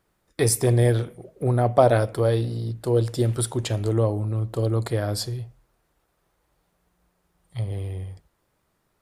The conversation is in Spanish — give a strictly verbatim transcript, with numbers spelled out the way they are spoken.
es tener un aparato ahí todo el tiempo escuchándolo a uno, todo lo que hace. Eh,